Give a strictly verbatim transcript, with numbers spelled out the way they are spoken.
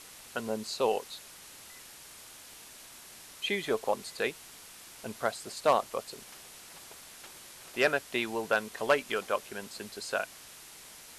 and then sort. Choose your quantity and press the Start button. The M F D will then collate your documents into set.